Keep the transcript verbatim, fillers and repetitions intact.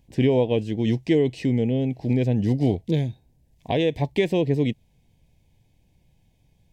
들여와가지고 육 개월 키우면은 국내산 유구. 네. 아예 밖에서 계속